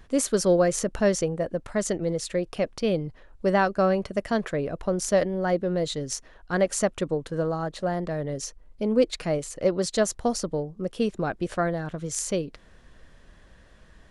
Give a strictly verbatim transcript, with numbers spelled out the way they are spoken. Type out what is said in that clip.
This was always supposing that the present ministry kept in, without going to the country, upon certain labour measures, unacceptable to the large landowners, in which case it was just possible Macheath might be thrown out of his seat.